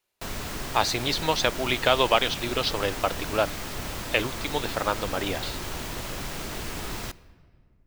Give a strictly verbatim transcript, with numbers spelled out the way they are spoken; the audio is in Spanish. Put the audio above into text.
Asimismo, se ha publicado varios libros sobre el particular, el último de Fernando Marías.